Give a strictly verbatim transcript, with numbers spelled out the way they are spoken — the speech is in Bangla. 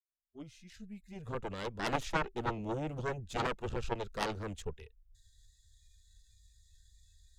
ওই শিশু বিক্রির ঘটনায় বালেশ্বর এবং ময়ূরভঞ্জ জেলা প্রশাসনের কালঘাম ছোটে।